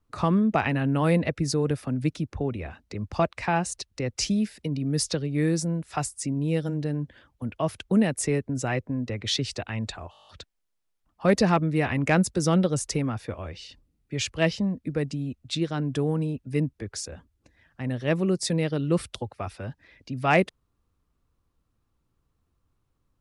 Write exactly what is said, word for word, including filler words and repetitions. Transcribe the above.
Willkommen bei einer neuen Episode von Wikipedia, dem Podcast, der tief in die mysteriösen, faszinierenden und oft unerzählten Seiten der Geschichte eintaucht. Heute haben wir ein ganz besonderes Thema für euch. Wir sprechen über die Girandoni-Windbüchse, eine revolutionäre Luftdruckwaffe, die weit